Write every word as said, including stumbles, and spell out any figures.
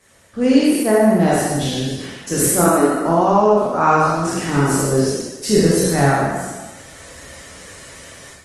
Please send messengers to summon all of Osmond's counselors to this palace.